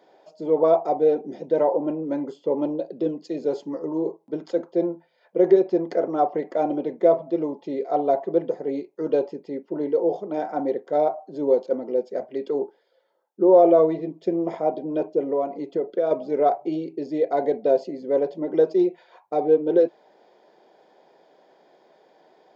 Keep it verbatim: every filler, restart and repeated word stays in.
ዞባ ኣብ ምሕደራኦምን መንግስቶምን ድምፂ ዘስምዕሉ ብልጽግትን ርግእትን ቀርኒ ኣፍሪቃን ምድጋፍ ድልውቲ ኣላ ክብል ድሕሪ ዑደት እቲ ፍሉይ ልኡኽ ናይ ኣሜሪካ ዝወፀ መግለፂ ኣፍሊጡ ሉዓላዊነትን ሓድነት ዘለዋን ኢትዮጵያ ኣብዚ ራእይ እዚ ኣገዳሲ ዝበለት መግለፂ ኣብ ምልእ